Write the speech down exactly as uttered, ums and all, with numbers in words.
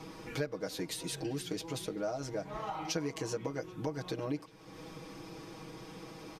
prebogato iskustvo iz prostog razloga. Čovjek je za bogat, bogat onoliko